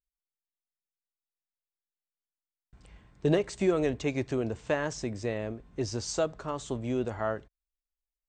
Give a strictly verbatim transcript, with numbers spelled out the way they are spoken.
The next view I'm going to take you through in the FAST exam is the subcostal view of the heart